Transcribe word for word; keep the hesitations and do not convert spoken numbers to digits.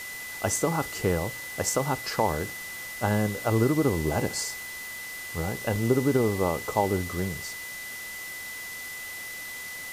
I still have kale, I still have chard, and a little bit of lettuce, right? And a little bit of uh, collard greens.